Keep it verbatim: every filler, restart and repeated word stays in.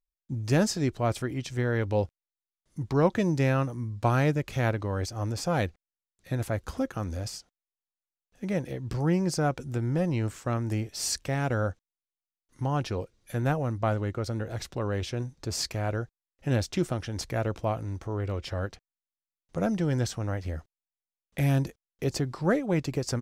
density plots for each variable broken down by the categories on the side. And if I click on this, again, it brings up the menu from the scatter module. And that one, by the way, goes under exploration to scatter and has two functions, scatter plot and Pareto chart. But I'm doing this one right here. And it's a great way to get some